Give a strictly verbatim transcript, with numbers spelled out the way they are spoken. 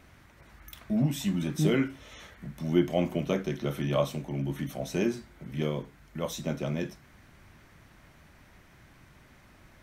Ou, si vous êtes seul, mmh. vous pouvez prendre contact avec la Fédération colombophile française via leur site internet